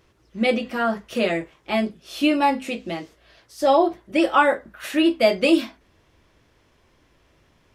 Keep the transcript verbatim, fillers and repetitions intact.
medical care and human treatment. So they are treated, they